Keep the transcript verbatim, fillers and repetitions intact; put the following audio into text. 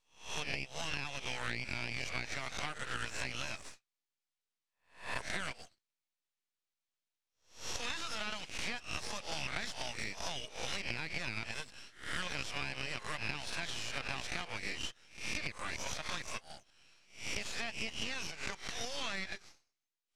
only one allegory uh, used by John Carpenter, They Live. A parable. Well, this is that I don't get a football and baseball game. Oh, believe me, I get it. I mean, you're looking at somebody, you know, grew up in Dallas, Texas, who's got Dallas Cowboy games. Give me a break, folks. I play football. It's that it is deployed